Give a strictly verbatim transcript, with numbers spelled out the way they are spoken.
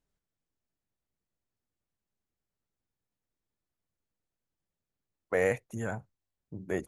Bestia. De